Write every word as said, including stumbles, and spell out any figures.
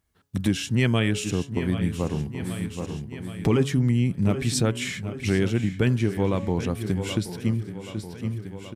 gdyż nie ma jeszcze odpowiednich warunków. Polecił mi napisać, że jeżeli będzie wola Boża w tym wszystkim,